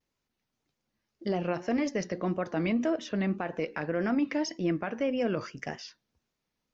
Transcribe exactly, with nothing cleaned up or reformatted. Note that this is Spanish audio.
Las razones de este comportamiento son en parte agronómicas y en parte biológicas.